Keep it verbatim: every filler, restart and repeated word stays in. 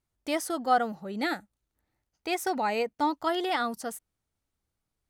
त्यसो गरौँ होइन? त्यसोभए तँ कहिले आउँछस्?